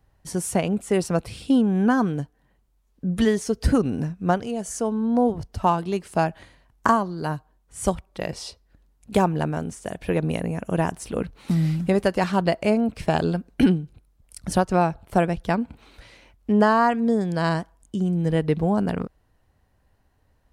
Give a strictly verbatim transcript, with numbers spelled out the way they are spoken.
så sänkt så är det som att hinnan blir så tunn. Man är så mottaglig för alla sorters gamla mönster, programmeringar och rädslor. Mm. Jag vet att jag hade en kväll, jag tror att det var förra veckan, när mina inre demoner